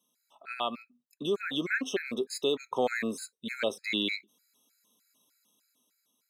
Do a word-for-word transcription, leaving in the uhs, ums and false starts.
Um, you you mentioned stablecoins, U S D.